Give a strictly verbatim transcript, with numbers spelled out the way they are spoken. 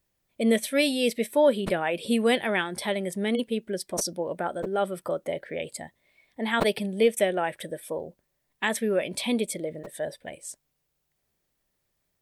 In the three years before he died, he went around telling as many people as possible about the love of God, their Creator, and how they can live their life to the full, as we were intended to live in the first place.